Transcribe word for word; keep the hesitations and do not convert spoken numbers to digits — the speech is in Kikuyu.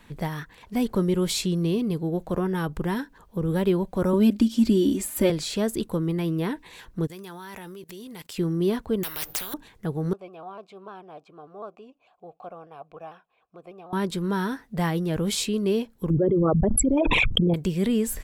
Thaa ikũmi rũcinĩ nĩ gũgũkorwo na mbura, ũrugarĩ ũgũkorwo wĩ digiri Celsius ikũmi na inya, mũthenya wa aramithi na kiumia kwĩna matu, naguo mũthenya wa jumaa na jumamothi gũkorwo na mbura. Mũthenya wa jumaa thaa inya rũcinĩ ũrugarĩ wambatĩre nginya degrees